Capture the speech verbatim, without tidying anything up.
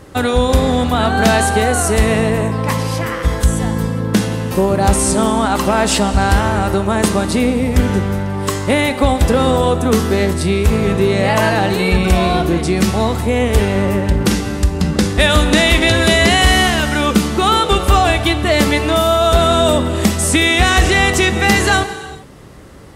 Uma pra esquecer. Cachaça. Coração apaixonado, mas bandido encontrou outro perdido e era lindo de morrer. Eu nem me lembro como foi que terminou. Se a gente fez a